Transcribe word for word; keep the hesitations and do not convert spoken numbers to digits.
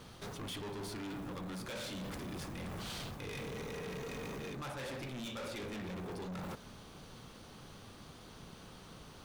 その仕事をするのが難しくてですね、えーまあ、最終的に私が全部やることになった。